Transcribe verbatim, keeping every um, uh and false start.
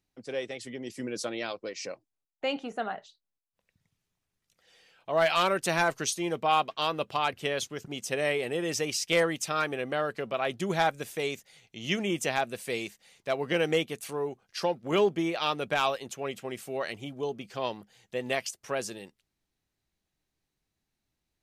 today. Thanks for giving me a few minutes on the Alec Lace Show. Thank you so much. All right, honored to have Christina Bobb on the podcast with me today, and it is a scary time in America, but I do have the faith, you need to have the faith, that we're going to make it through. Trump will be on the ballot in twenty twenty-four, and he will become the next president